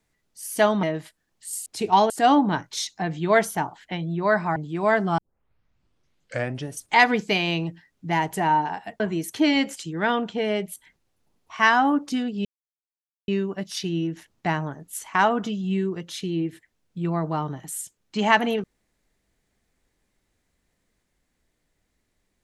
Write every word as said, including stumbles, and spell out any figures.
so much to all, so much of yourself and your heart, your love, and just everything that uh, of these kids to your own kids. How do you, you achieve balance? How do you achieve your wellness? Do you have any